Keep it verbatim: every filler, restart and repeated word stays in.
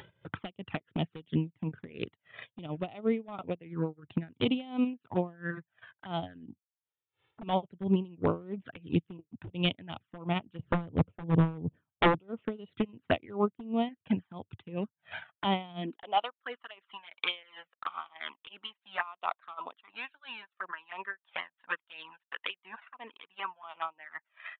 looks like a text message, and you can create, you know, whatever you want, whether you were working on idioms or um, multiple meaning words. You think putting it in that format just so it looks a little older for the students that you're working with can help too. And another place that I've seen it is on A B C odd dot com, which I usually use for my younger kids with games, but they do have an idiom one on there